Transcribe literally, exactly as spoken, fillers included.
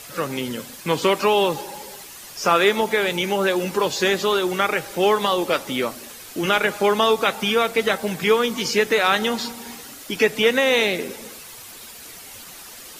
nuestros niños. Nosotros sabemos que venimos de un proceso de una reforma educativa, una reforma educativa que ya cumplió veintisiete años y que tiene